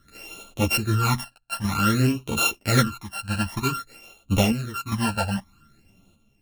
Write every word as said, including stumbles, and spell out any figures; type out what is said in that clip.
Dazu gehört zum einen, dass alle gestützt werden für dich, dann das Video, warum